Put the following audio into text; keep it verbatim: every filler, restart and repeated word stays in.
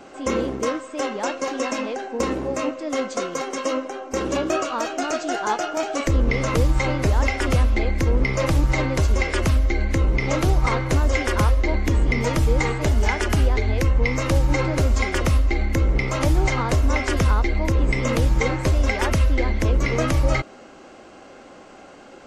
ने दिल से याद किया है, फोन को उठा लीजिए। हेलो आत्मा जी, आपको किसी ने दिल से याद किया है, फोन को उठा लीजिए। हेलो आत्मा जी, आपको किसी ने दिल से याद किया है, फोन को उठा लीजिए। हेलो आत्मा जी, आपको किसी ने दिल से याद किया है, फोन को